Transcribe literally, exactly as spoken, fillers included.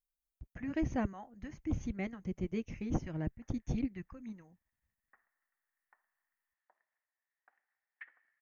Plus récemment, deux spécimens ont été décrits sur la petite île de Comino.